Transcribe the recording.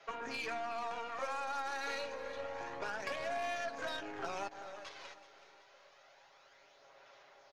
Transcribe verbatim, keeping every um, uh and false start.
I'll be alright. My head's up.